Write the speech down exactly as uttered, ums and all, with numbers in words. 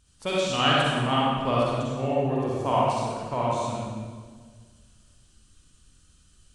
Such nights were not pleasant, or were the thoughts that caused them.